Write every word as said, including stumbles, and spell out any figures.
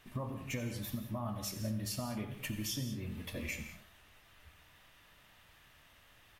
Robert Joseph McManus then decided to rescind the invitation.